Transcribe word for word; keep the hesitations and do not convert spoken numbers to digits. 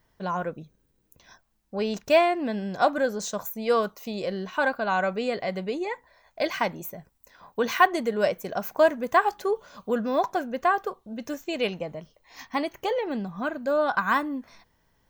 العربي، وكان من أبرز الشخصيات في الحركة العربية الأدبية الحديثة، ولحد دلوقتي الأفكار بتاعته والمواقف بتاعته بتثير الجدل. هنتكلم النهاردة عن